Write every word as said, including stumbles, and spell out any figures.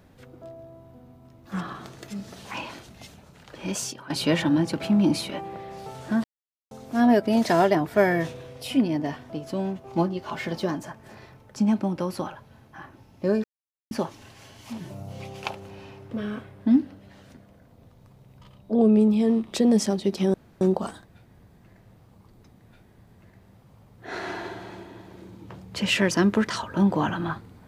啊，哎呀，别喜欢学什么就拼命学，啊！妈妈又给你找了两份去年的理综模拟考试的卷子，今天不用都做了啊，留一做。嗯、妈，嗯，我明天真的想去天文馆。这事儿咱不是讨论过了吗？